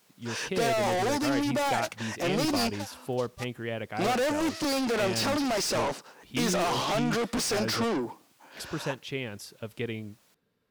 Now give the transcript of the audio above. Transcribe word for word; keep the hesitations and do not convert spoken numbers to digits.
your kid and they're holding like, me back. He's got these and antibodies maybe for pancreatic islet cells. Not everything that I'm telling myself is one hundred percent true. six percent chance of getting